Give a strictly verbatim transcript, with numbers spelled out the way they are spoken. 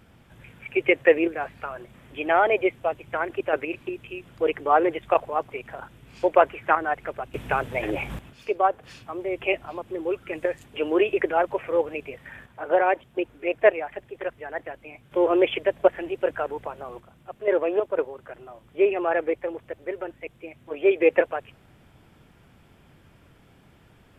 इसकी एक तवील दास्तान है। जिन्ना ने जिस पाकिस्तान की ताबीर की थी और इकबाल ने जिसका ख्वाब देखा, वो पाकिस्तान आज का पाकिस्तान नहीं है। उसके बाद हम देखें, हम अपने मुल्क के अंदर जमहूरी इक़्तिदार को फ़रोग़ नहीं दे। अगर आज एक बेहतर रियासत की तरफ जाना चाहते हैं तो हमें शिद्दत पसंदी पर काबू पाना होगा, अपने रवैयों पर गौर करना होगा। यही हमारा बेहतर मुस्तकबिल बन सकते हैं और यही बेहतर पाकिस्तान